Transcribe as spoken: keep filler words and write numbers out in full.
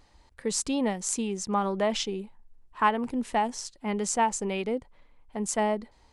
Christina seized Monaldeschi, had him confessed and assassinated, and said,